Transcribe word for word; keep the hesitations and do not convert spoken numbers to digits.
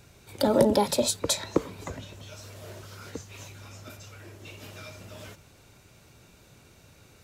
go and get it.